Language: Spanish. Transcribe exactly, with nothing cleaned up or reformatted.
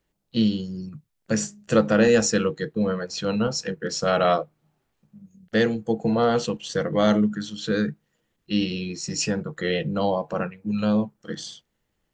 Y pues trataré de hacer lo que tú me mencionas, empezar a ver un poco más, observar lo que sucede y si siento que no va para ningún lado, pues